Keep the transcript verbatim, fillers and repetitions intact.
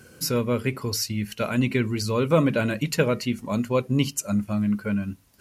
Server rekursiv, da einige Resolver mit einer iterativen Antwort nichts anfangen können.